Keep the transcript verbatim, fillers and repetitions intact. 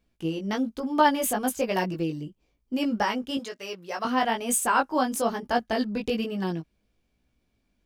ನಂಗ್ ತುಂಬಾನೇ ಸಮಸ್ಯೆಗಳಾಗಿವೆ ಇಲ್ಲಿ. ನಿಮ್ ಬ್ಯಾಂಕಿನ್ ಜೊತೆ ವ್ಯವಹಾರನೇ ಸಾಕು ಅನ್ಸೋ ಹಂತ ತಲ್ಪ್‌ಬಿಟಿದೀನಿ ನಾನು.